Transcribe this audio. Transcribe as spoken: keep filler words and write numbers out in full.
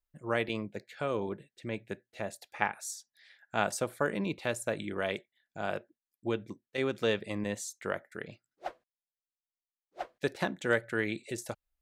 writing the code to make the test pass. Uh, so for any test that you write, uh, would they would live in this directory. The temp directory is to